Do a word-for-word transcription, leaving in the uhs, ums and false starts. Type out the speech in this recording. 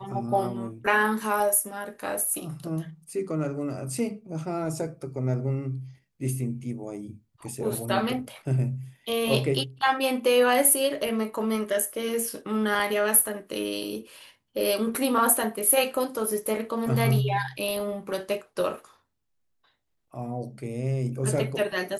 como Ah, con franjas, marcas, sí, total. ajá, sí, con alguna, sí, ajá, exacto, con algún distintivo ahí que se vea bonito. Justamente. Ok, Eh, y también te iba a decir, eh, me comentas que es un área bastante, eh, un clima bastante seco, entonces te ajá. recomendaría eh, un protector, Ah, ok. O sea, protector co- de alta